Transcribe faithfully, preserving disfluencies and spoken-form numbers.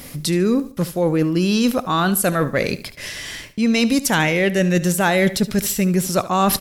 do before we leave on summer break. You may be tired and the desire to put things off